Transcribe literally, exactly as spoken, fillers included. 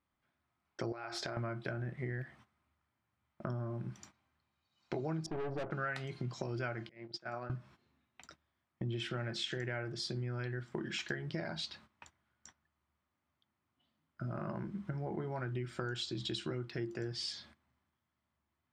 the last time I've done it here. Um, but once it is up and running, you can close out a game salad and just run it straight out of the simulator for your screencast. Um, and what we want to do first is just rotate this